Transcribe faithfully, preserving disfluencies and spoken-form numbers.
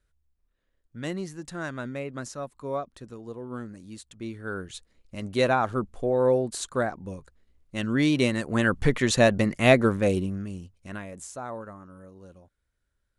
Many's the time I made myself go up to the little room that used to be hers and get out her poor old scrapbook and read in it when her pictures had been aggravating me and I had soured on her a little.